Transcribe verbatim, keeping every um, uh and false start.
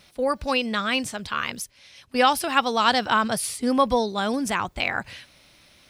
four point nine sometimes. We also have a lot of um, assumable loans out there.